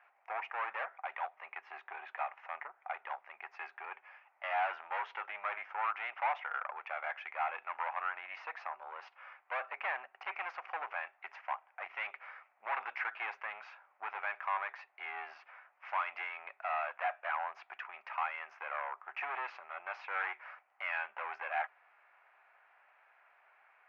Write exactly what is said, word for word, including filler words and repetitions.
Moral story there, I don't think it's as good as God of Thunder. I don't think it's as good as most of the Mighty Thor or Jane Foster, which I've actually got at number one hundred eighty-six on the list. But again, taken as a full event, it's fun. I think one of the trickiest things with event comics is finding uh, that balance between tie-ins that are gratuitous and unnecessary and those that act